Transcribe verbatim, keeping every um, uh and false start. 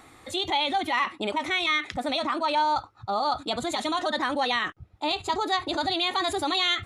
鸡腿肉卷，你们快看呀，可是没有糖果哟。哦，也不是小熊猫偷的糖果呀。哎，小兔子，你盒子里面放的是什么呀？